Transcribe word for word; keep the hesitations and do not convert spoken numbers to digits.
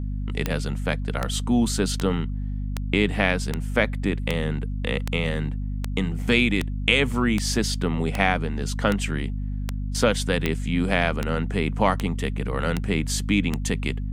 It has infected our school system. It has infected and and invaded every system we have in this country, such that if you have an unpaid parking ticket or an unpaid speeding ticket,